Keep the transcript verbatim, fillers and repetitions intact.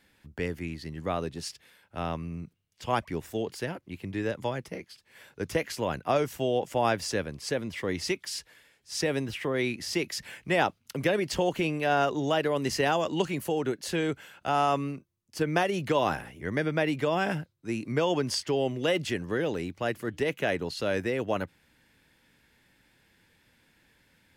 bevies and you'd rather just um, type your thoughts out, you can do that via text. The text line, oh four five seven, seven three six, seven three six. Now, I'm going to be talking uh, later on this hour, looking forward to it too, um, to Matty Geyer. You remember Matty Geyer? The Melbourne Storm legend, really. He played for a decade or so there, won a